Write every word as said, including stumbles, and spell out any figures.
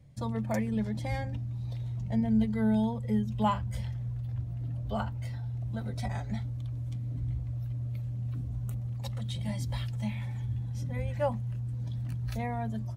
Silver Party liver tan, and then the girl is black, black liver tan. Let's put you guys back there. So there you go. There are the